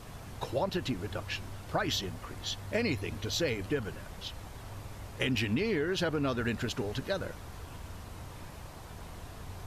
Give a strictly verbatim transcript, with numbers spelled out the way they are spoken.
Quantity reduction, price increase, anything to save dividends. Engineers have another interest altogether.